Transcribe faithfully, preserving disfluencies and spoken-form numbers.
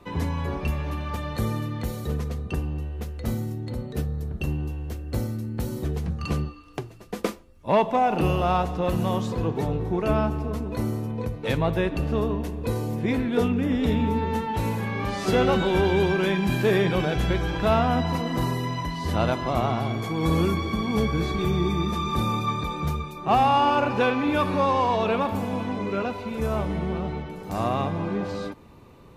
Ho parlato al nostro buon curato e m'ha detto, figlio mio, se l'amore in te non è peccato, sarà pago il tuo desiderio. Arde il mio cuore, ma pure la fiamma amoris